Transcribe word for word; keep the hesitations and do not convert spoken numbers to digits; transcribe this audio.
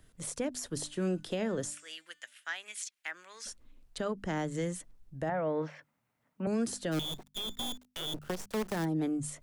The steps were strewn carelessly with the finest emeralds, topazes, beryls, moonstones, and crystal diamonds.